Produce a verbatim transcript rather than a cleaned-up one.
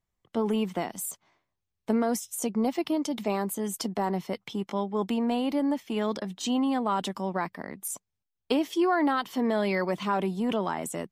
Believe this: the most significant advances to benefit people will be made in the field of genealogical records. If you are not familiar with how to utilize it,